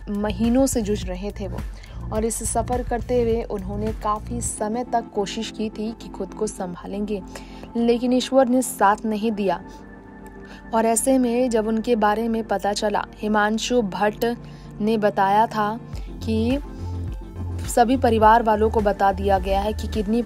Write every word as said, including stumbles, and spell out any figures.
महीनों से जूझ रहे थे वो, और इस सफ़र करते हुए उन्होंने काफ़ी समय तक कोशिश की थी कि खुद को संभालेंगे, लेकिन ईश्वर ने साथ नहीं दिया। और ऐसे में जब उनके बारे में पता चला, हिमांशु भट्ट ने बताया था कि सभी परिवार वालों को बता दिया गया है कि किडनी